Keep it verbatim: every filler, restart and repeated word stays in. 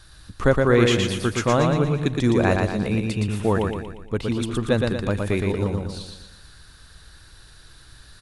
Preparations for trying what he could do at it in eighteen forty, but he was prevented by fatal illness.